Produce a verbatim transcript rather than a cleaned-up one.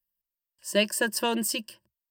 sechsundzwanzig,